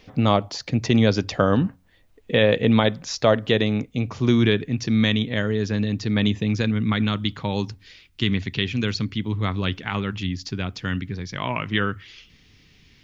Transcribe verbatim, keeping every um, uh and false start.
not continue as a term, uh, it might start getting included into many areas and into many things, and it might not be called gamification. There are some people who have like allergies to that term because they say, oh, if you're